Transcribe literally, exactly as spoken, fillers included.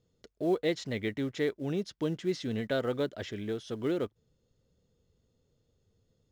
OH नेगेटिव्हचे उणींच पंचवीस युनिटां रगत आशिल्ल्यो सगळ्यो रक्तपेढी सोदून काड.